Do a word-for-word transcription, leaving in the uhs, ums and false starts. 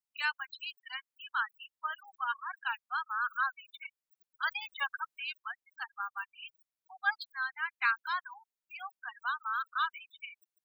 ત્યાં પછી ગ્રંથિમાંથી પરું બહાર કાઢવામાં આવે છે અને જખમને બંધ કરવા માટે ખૂબ જ નાના ટાંકાનો ઉપયોગ કરવામાં આવે છે.